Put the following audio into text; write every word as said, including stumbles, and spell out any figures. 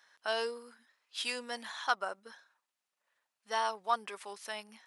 O human hubbub, thou wonderful thing!